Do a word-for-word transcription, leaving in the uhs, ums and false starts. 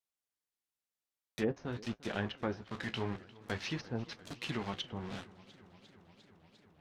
Derzeit liegt die Einspeisevergütung bei vier Cent pro Kilowattstunde.